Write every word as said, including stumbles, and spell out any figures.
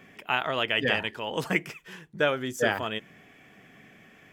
are like identical. Yeah. Like that would be so yeah. funny.